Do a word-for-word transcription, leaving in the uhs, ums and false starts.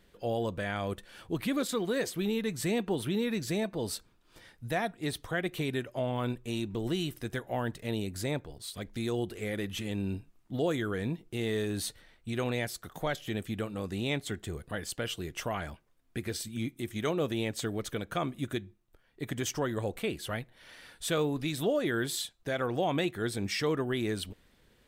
all about, well, give us a list. We need examples. We need examples. That is predicated on a belief that there aren't any examples. Like the old adage in lawyering is you don't ask a question if you don't know the answer to it, right? Especially at trial. Because you, if you don't know the answer, what's going to come, you could it could destroy your whole case, right? So these lawyers that are lawmakers, and Chaudhary is